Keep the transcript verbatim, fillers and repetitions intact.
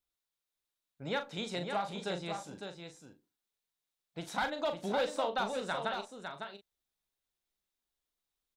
你要提前抓出这些事，这些事，你才能够不会受到市场上市场上。